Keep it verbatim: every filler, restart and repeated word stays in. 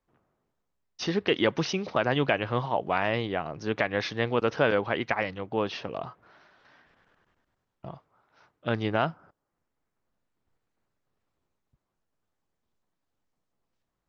其实给也不辛苦啊，但就感觉很好玩一样，就感觉时间过得特别快，一眨眼就过去了啊。呃，你呢？